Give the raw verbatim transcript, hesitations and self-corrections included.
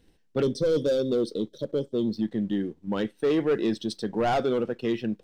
But until then, there's a couple things you can do. My favorite is just to grab the notification,